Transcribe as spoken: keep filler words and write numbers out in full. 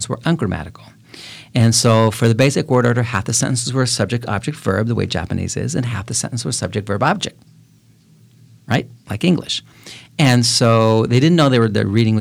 were ungrammatical. And so for the basic word order, half the sentences were subject, object, verb, the way Japanese is, and half the sentence was subject, verb, object, right? Like English. And so they didn't know they were the reading